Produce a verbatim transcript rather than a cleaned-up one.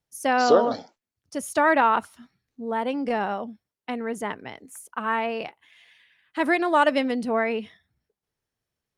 So, Certainly. to start off, letting go and resentments. I have written a lot of inventory